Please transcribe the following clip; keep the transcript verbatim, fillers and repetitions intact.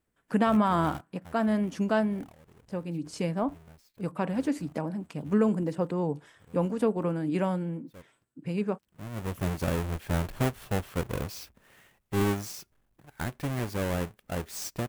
그나마 약간은 중간적인 위치에서 역할을 해줄 수 있다고 생각해요. 물론 근데 저도 영구적으로는 이런 behavior. One of the things I have found helpful for this is acting as though I've, I've stepped